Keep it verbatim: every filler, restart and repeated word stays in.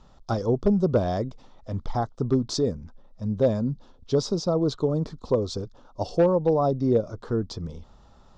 I opened the bag and packed the boots in, and then, just as I was going to close it, a horrible idea occurred to me.